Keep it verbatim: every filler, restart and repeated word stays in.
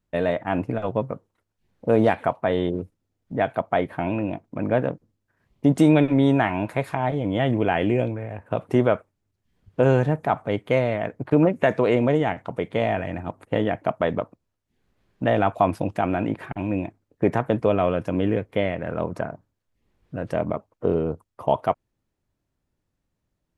หลายๆอันที่เราก็แบบเอออยากกลับไปอยากกลับไปอีกครั้งหนึ่งอ่ะมันก็จะจริงๆมันมีหนังคล้ายๆอย่างเงี้ยอยู่หลายเรื่องเลยอะครับที่แบบเออถ้ากลับไปแก้คือไม่แต่ตัวเองไม่ได้อยากกลับไปแก้อะไรนะครับแค่อยากกลับไปแบบได้รับความทรงจำนั้นอีกครั้งหนึ่งอ่ะคือถ้าเป็นตัวเราเราจะไม่เลือกแก้แต่เราจะเราจะแบบเออขอกลับ